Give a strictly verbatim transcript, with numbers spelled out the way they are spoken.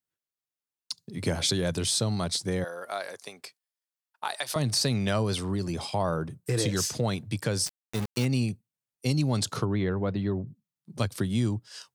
Gosh, yeah, there's so much there. I, I think I, I find saying no is really hard it to is. your point, because in any anyone's career, whether you're like for you